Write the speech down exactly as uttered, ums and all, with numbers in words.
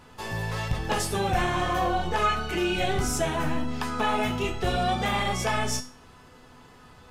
Pastoral da Criança, para que todas as